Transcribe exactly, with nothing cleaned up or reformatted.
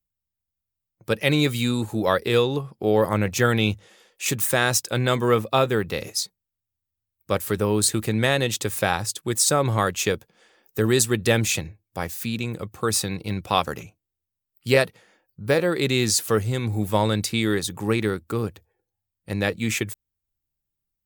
But any of you who are ill or on a journey should fast a number of other days. But for those who can manage to fast with some hardship, there is redemption by feeding a person in poverty. Yet, better it is for him who volunteers greater good, and that you should